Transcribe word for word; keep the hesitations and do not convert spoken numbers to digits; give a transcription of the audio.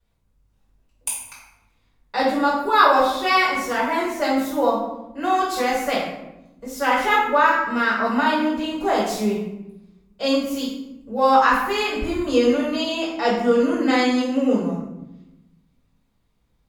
Adwumako a wɔhwɛ nsrahwɛnsɛm so no kyerɛ sɛ nsrahwɛboa ma ɔman no din kɔ akyire. Enti wɔ afe mpem mmienu ne aduonu nan yi mu no